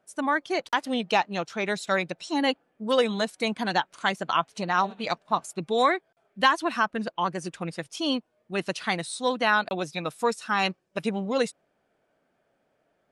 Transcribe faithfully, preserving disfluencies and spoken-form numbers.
the market. That's when you get, you know, traders starting to panic, really lifting kind of that price of optionality across the board. That's what happened in August of twenty fifteen with the China slowdown. It was, you know, the first time that people really